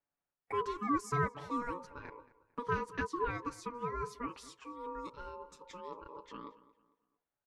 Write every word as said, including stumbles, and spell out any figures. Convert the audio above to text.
We did not so appealing to them, because as you know, the Sumulus were extremely into dream imagery.